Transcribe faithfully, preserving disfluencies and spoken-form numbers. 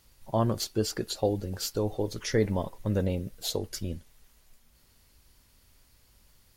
Arnott's Biscuits Holdings still holds a trademark on the name Saltine.